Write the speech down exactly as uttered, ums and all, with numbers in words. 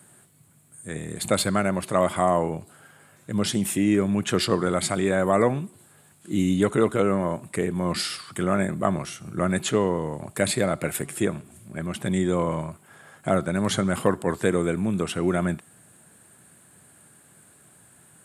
Eh, esta semana hemos trabajado, hemos incidido mucho sobre la salida de balón y yo creo que lo, que hemos, que lo han, vamos, lo han hecho casi a la perfección. Hemos tenido, claro, tenemos el mejor portero del mundo seguramente.